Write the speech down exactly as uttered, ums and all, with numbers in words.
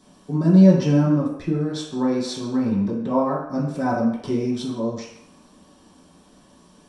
Many a gem of purest ray serene the dark, unfathomed caves of ocean.